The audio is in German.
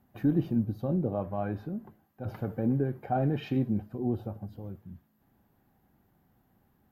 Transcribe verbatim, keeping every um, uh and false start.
Natürlich in besonderer Weise, dass Verbände keine Schäden verursachen sollten.